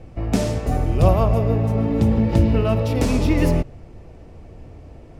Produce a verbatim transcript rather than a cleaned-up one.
Love, love changes.